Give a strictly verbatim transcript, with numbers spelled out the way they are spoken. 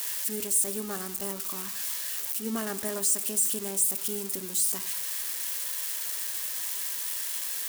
pyydessä Jumalan pelkoa, Jumalan pelossa keskinäistä kiintymystä.